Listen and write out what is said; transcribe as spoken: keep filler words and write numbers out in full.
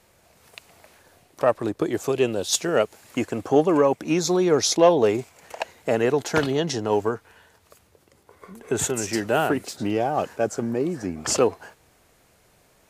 properly put your foot in the stirrup, you can pull the rope easily or slowly, and it'll turn the engine over as soon as you're done. Freaks me out. That's amazing. So